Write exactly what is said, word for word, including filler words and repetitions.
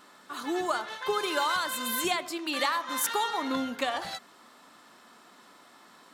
A rua, curiosos e admirados como nunca.